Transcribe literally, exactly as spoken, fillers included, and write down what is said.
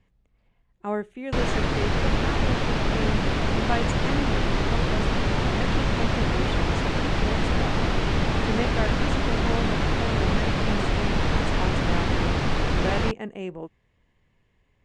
Our fearless and faithful capital invites anyone to help us with every contributions towards God to make our physical home a home of many things as possible, ready and able